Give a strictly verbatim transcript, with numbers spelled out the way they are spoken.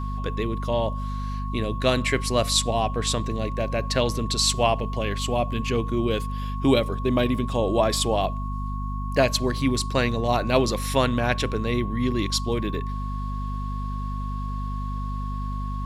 but they would call, you know, gun trips left swap or something like that. That tells them to swap a player, swap Njoku with whoever. They might even call it Y swap. That's where he was playing a lot, and that was a fun matchup, and they really exploited it.